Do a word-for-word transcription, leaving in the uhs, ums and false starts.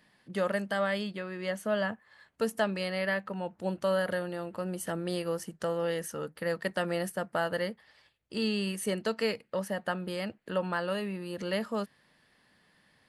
yo rentaba ahí, yo vivía sola, pues también era como punto de reunión con mis amigos y todo eso. Creo que también está padre. Y siento que, o sea, también lo malo de vivir lejos.